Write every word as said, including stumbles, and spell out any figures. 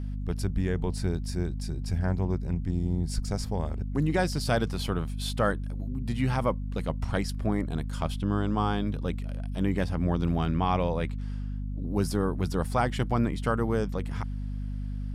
but to be able to, to, to, to handle it and be successful at it. When you guys decided to sort of start, did you have a like a price point and a customer in mind? Like, I know you guys have more than one model. Like, was there was there a flagship one that you started with? Like, how